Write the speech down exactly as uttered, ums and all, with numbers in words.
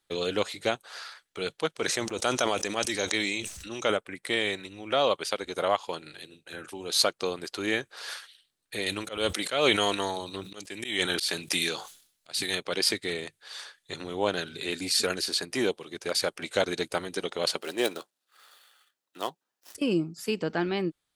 algo de lógica, pero después, por ejemplo, tanta matemática que vi, nunca la apliqué en ningún lado, a pesar de que trabajo en, en- en el rubro exacto donde estudié, eh, nunca lo he aplicado y no, no, no, no entendí bien el sentido. Así que me parece que es muy buena el, el I S E R en ese sentido, porque te hace aplicar directamente lo que vas aprendiendo, ¿no? Sí, sí, totalmente.